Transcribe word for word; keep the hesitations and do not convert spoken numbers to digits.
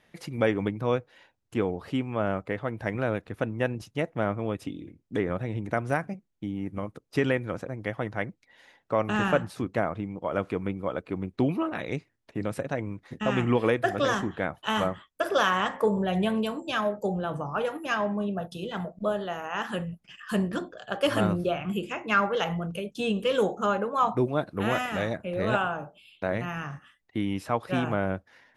trình bày của mình thôi. Kiểu khi mà cái hoành thánh là cái phần nhân chị nhét vào, xong rồi chị để nó thành hình tam giác ấy, thì nó trên lên thì nó sẽ thành cái hoành thánh. Còn cái phần À, sủi cảo thì gọi là kiểu mình gọi là kiểu mình túm nó lại ấy, thì nó sẽ thành, xong mình à, luộc lên thì tức nó sẽ thành sủi là cảo. Vâng. à, tức là cùng là nhân giống nhau, cùng là vỏ giống nhau, nhưng mà chỉ là một bên là hình hình thức ờ, cái Vâng, hình dạng thì khác nhau, với lại mình cái chiên cái luộc thôi đúng không? đúng ạ, đúng ạ, đấy À, ạ, hiểu thế ạ. rồi. Đấy, À, thì sau khi rồi. mà